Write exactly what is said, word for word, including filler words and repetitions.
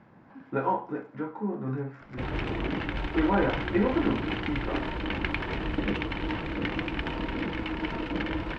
Like, oh, like, Jocko don't have... Wait, why ah? They open the thief ah?